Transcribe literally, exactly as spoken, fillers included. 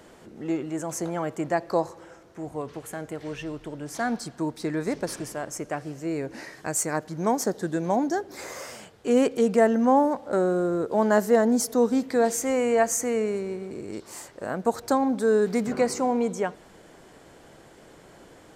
Les, les enseignants étaient d'accord pour, pour s'interroger autour de ça, un petit peu au pied levé, parce que ça c'est arrivé assez rapidement, cette demande. Et également, euh, on avait un historique assez, assez important d'éducation aux médias.